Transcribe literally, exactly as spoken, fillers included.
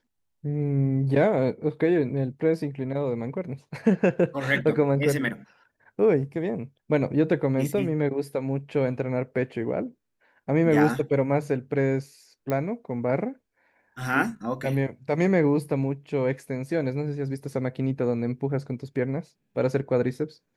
Mm, ya, ok, en el press inclinado de mancuernas. O con Correcto, ese mancuernas. mero. Uy, qué bien. Bueno, yo te Sí, comento, a mí sí, me gusta mucho entrenar pecho igual. A mí me gusta, ya. pero más el press plano con barra. Y Ajá, ok. también, también me gusta mucho extensiones. No sé si has visto esa maquinita donde empujas con tus piernas para hacer cuádriceps.